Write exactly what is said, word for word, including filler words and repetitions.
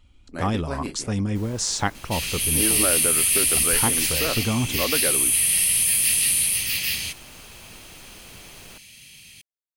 Skylarks, they may wear sackcloth for pinnacle, and packthread for garters.